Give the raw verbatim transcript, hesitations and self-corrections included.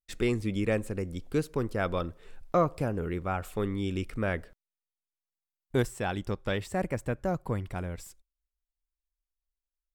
és pénzügyi rendszer egyik központjában, a Canary Wharfon nyílik meg. Összeállította és szerkesztette a Coin Colors.